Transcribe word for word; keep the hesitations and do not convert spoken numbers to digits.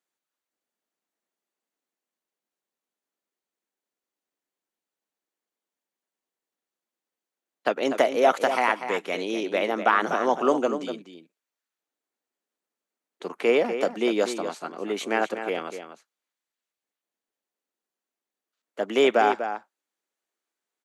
طب أنت إيه أكتر حاجة عاجباك؟ يعني إيه بعيدًا بقى عن هُم كلّهم جامدين. تركيا؟ طب ليه يا اسطى مثلًا؟ قُل لي اشمعنى تركيا مثلًا؟ طب ليه بقى؟